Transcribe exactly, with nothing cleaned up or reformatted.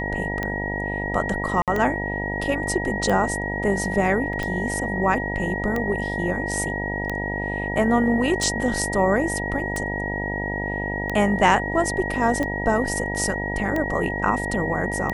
paper, but the color came to be just this very piece of white paper we here see, and on which the story is printed. And that was because it boasted so terribly afterwards of